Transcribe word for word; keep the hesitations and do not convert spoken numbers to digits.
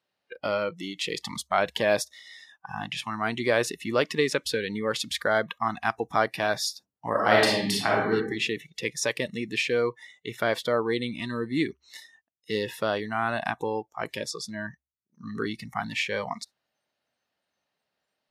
of the Chase Thomas Podcast. I just want to remind you guys, if you like today's episode and you are subscribed on Apple Podcasts or iTunes, I would really appreciate if you could take a second, leave the show a five-star rating and a review. If uh, you're not an Apple Podcast listener, remember you can find the show on